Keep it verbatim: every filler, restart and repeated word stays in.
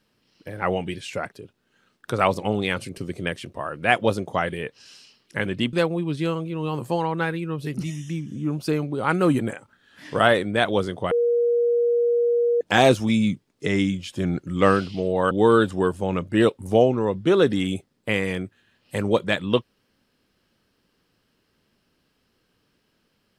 and I won't be distracted because I was only answering to the connection part. That wasn't quite it. And the D V D that when we was young, you know, on the phone all night, you know what I'm saying? D V D, you know what I'm saying? I know you now, right? And that wasn't quite. As we aged and learned more, words were vulnerabil- vulnerability and and what that looked